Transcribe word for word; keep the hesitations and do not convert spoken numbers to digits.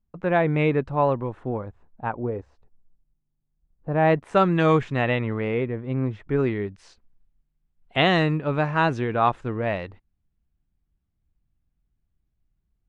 Not that I made a tolerable fourth at whist. That I had some notion, at any rate, of English billiards, and of a hazard off the red.